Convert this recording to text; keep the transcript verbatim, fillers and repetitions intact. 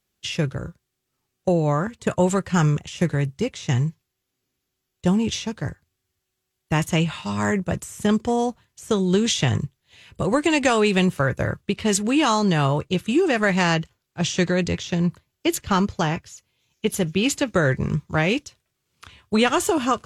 sugar, or to overcome sugar addiction, don't eat sugar. That's a hard but simple solution. But we're going to go even further because we all know if you've ever had a sugar addiction, it's complex. It's a beast of burden, right? We also help